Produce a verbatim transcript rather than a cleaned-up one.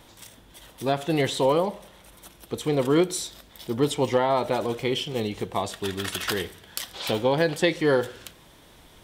left in your soil between the roots, the roots will dry out at that location and you could possibly lose the tree. So go ahead and take your